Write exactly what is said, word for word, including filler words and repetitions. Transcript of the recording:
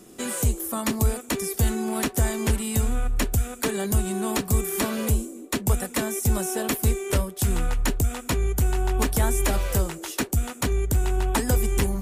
Sick from work to spend more time with you. Girl, I know you're no good for me, but I can't see myself without you. We can't stop touch.